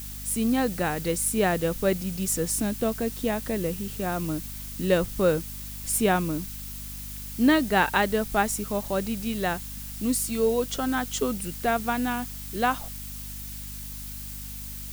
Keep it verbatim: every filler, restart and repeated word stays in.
si nye ga ɖe sia ɖe ƒe ɖiɖi sesẽtɔ kekeake le xixea me le ƒe sia me. Ne ga aɖe ƒe asixɔxɔ ɖiɖi la, nu siwo wotsɔna tso duta vana la